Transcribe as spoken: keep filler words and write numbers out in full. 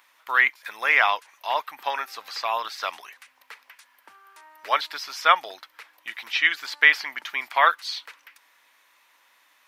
separate, and lay out all components of a solid assembly. Once disassembled, you can choose the spacing between parts,